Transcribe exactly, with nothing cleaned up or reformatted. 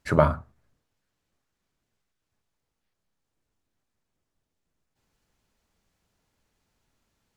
是吧？